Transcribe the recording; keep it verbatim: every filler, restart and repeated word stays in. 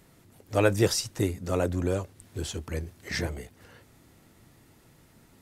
Dans l'adversité, dans la douleur, ne se plaignent jamais.